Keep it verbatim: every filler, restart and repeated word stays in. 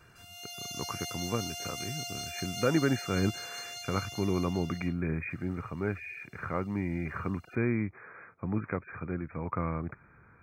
לא כזה כמובן לצערי, של דני בן ישראל, שהלך אתמול לעולמו בגיל שבעים וחמש, אחד מחלוצי המוזיקה הפסיכדלית והרוק המתקדם.